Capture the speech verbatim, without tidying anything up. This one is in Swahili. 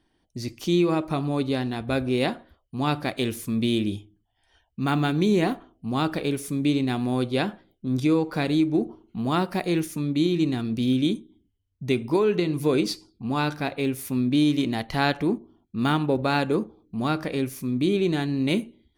zikiwa pamoja na Bagea mwaka elfu mbili. Mamma Mia mwaka elfu mbili na moja, Njoo Karibu mwaka elfu mbili na mbili, The Golden Voice mwaka elfu mbili na tatu, Mambo Bado mwaka elfu mbili na nne,